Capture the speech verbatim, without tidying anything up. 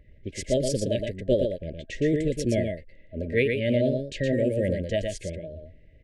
The explosive electric bullet went true to its mark, and the great animal turned over in a death struggle.